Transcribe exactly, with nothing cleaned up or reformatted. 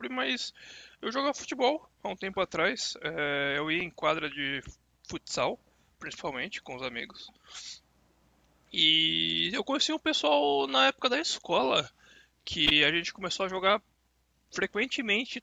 mas eu jogava futebol há um tempo atrás. É, eu ia em quadra de futsal, principalmente, com os amigos. E eu conheci um pessoal na época da escola, que a gente começou a jogar frequentemente